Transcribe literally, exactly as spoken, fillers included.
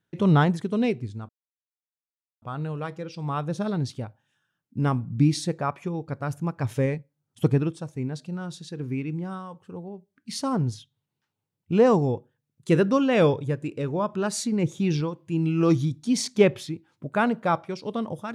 των ενενήντα και των ογδόντα, να πάνε ολάκερες ομάδες σε άλλα νησιά. Να μπει σε κάποιο κατάστημα καφέ στο κέντρο της Αθήνας και να σε σερβίρει μια, ξέρω εγώ, η Suns. Λέω εγώ. Και δεν το λέω γιατί εγώ απλά συνεχίζω την λογική σκέψη που κάνει κάποιος όταν ο Χάρης